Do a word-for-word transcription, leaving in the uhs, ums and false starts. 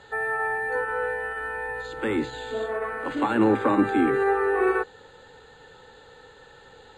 Space, a final frontier.